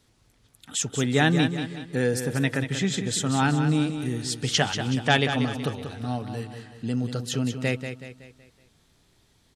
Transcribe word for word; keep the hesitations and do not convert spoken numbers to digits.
su quegli anni, eh, Stefania Carpiscessi, che sono anni eh, speciali in Italia come altrove, no? le, le mutazioni tecniche